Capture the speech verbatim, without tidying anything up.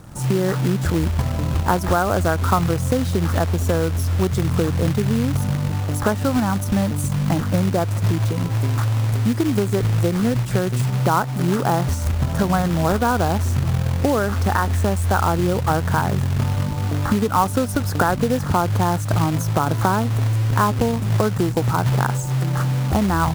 here each week, as well as our Conversations episodes, which include interviews, special announcements, and in-depth teaching. You can visit vineyard church dot U S to learn more about us or to access the audio archive. You can also subscribe to this podcast on Spotify, Apple, or Google Podcasts. And now,